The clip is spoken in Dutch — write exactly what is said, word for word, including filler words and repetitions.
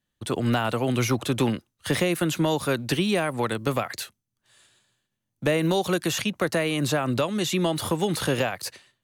om nader onderzoek te doen. Gegevens mogen drie jaar worden bewaard. Bij een mogelijke schietpartij in Zaandam is iemand gewond geraakt.